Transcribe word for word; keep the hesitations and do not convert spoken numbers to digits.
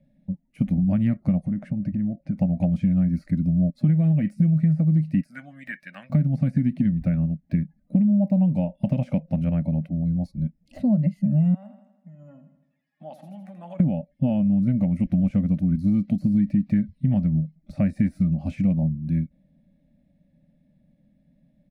ちょっとマニアックなコレクション的に持ってたのかもしれないですけれども、それがなんかいつでも検索できて、いつでも見れて、何回でも再生できるみたいなのって、これもまたなんか新しかったんじゃないかなと思いますね。そうですね。まあその流れはあの前回もちょっと申し上げた通りずっと続いていて、今でも再生数の柱なんで、